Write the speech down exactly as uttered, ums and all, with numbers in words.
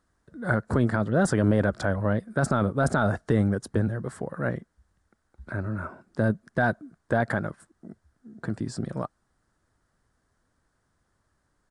uh, queen consort. That's like a made up title, right? That's not a, that's not a thing that's been there before, right? I don't know. That that that kind of confuses me a lot.